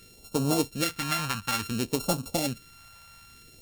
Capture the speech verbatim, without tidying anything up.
the most recommended version, because sometimes